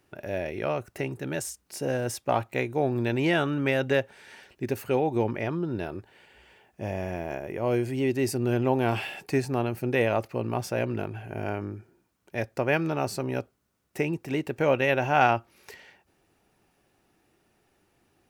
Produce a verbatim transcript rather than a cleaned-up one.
Jag tänkte mest sparka igång den igen med lite frågor om ämnen. Jag har ju givetvis under den långa tystnaden funderat på en massa ämnen. Ett av ämnena som jag tänkte lite på, det är det här